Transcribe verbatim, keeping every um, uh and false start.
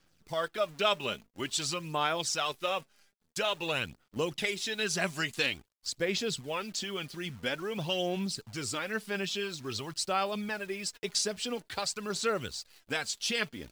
Park of Dublin, which is a mile south of Dublin. Location is everything. Spacious one, two, and three bedroom homes, designer finishes, resort-style amenities, exceptional customer service. That's Champion